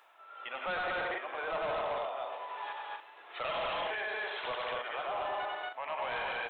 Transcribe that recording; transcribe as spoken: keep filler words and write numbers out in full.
Y nos va a decir que no me dé la voz. ¿Cerramos? Sí, sí, sí. Bueno, pues